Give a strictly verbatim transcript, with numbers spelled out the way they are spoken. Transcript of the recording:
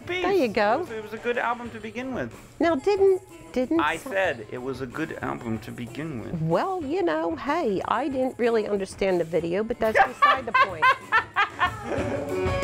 There you go. It was a good album to begin with. Now, didn't didn't I said it was a good album to begin with. Well, you know, hey, I didn't really understand the video, but that's beside the point.